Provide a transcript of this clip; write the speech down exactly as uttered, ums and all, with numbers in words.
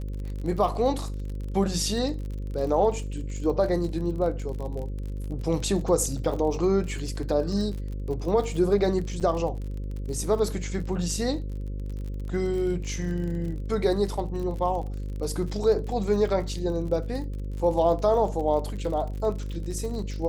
Mais par contre, policier, ben non, tu, tu, tu dois pas gagner deux mille balles, tu vois, par mois. Ou pompier ou quoi, c'est hyper dangereux, tu risques ta vie. Donc pour moi, tu devrais gagner plus d'argent. Mais c'est pas parce que tu fais policier que tu peux gagner trente millions par an. Parce que pour, pour devenir un Kylian Mbappé, faut avoir un talent, faut avoir un truc, il y en a un toutes les décennies, tu vois.